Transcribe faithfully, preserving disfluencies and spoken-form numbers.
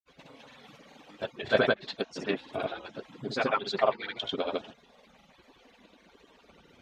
Effekt,